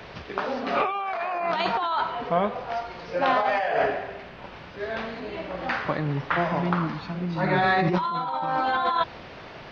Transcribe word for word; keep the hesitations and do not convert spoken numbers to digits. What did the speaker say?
Hai po. Ha? Hi guys.